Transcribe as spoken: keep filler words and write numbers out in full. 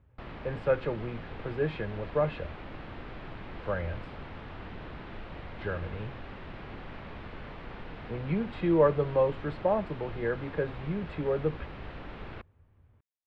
in such a weak position with Russia? France, Germany. And you two are the most responsible here because you two are the